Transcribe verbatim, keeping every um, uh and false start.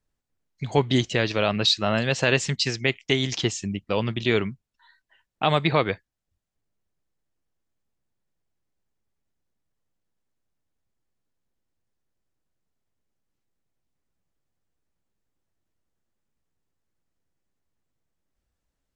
Hobiye ihtiyacı var anlaşılan. Hani mesela resim çizmek değil kesinlikle onu biliyorum. Ama bir hobi.